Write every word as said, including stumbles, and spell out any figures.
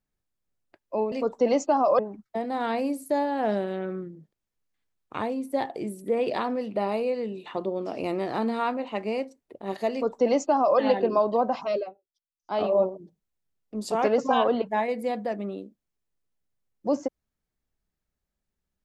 قولي. كنت لسه هقول. انا عايزه عايزه ازاي اعمل دعايه للحضانه. يعني انا هعمل حاجات هخلي كنت كل لسه هقول لك عليه. الموضوع ده حالا. ايوه. اه، مش كنت عارفه لسه بقى هقول لك. الدعايه دي ابدا منين. بصي